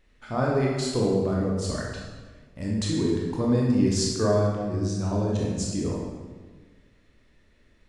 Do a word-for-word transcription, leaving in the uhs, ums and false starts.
highly extolled by Mozart, and to it Clementi ascribed his knowledge and skill.